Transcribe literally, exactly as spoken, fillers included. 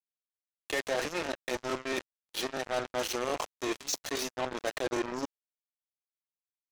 Gagarine est nommé général-major et vice-président de l'Académie